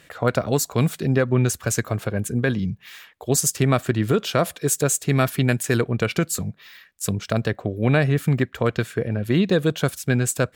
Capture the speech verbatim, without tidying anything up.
Heute Auskunft in der Bundespressekonferenz in Berlin. Großes Thema für die Wirtschaft ist das Thema finanzielle Unterstützung. Zum Stand der Corona-Hilfen gibt heute für N R W der Wirtschaftsminister